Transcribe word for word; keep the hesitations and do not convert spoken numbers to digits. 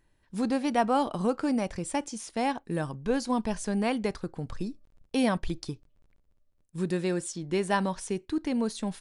Vous devez d'abord reconnaître et satisfaire leurs besoins personnels d'être compris et impliqués. Vous devez aussi désamorcer toute émotion